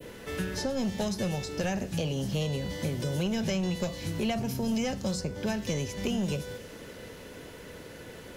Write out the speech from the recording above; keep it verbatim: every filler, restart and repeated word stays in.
son en pos de mostrar el ingenio, el dominio técnico y la profundidad conceptual que distingue